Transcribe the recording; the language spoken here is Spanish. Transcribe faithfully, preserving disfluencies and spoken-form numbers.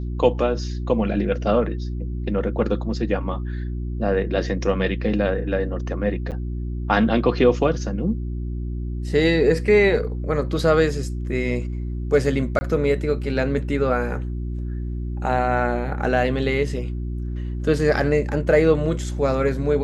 copas como la Libertadores, que no recuerdo cómo se llama, la de la Centroamérica y la de, la de Norteamérica. Han, han cogido fuerza, ¿no? Sí, es que, bueno, tú sabes, este, pues el impacto mediático que le han metido a, a, a la M L S. Entonces han, han traído muchos jugadores muy